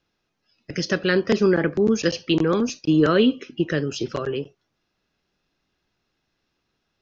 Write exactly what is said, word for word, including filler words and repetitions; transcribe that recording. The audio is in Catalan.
Aquesta planta és un arbust espinós dioic i caducifoli.